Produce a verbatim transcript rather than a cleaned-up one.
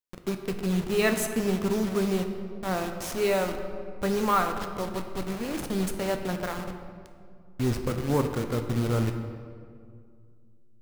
быть такими дерзкими, грубыми. Все понимают, что вот тут есть, они стоят на грани. Есть подборка, как умирали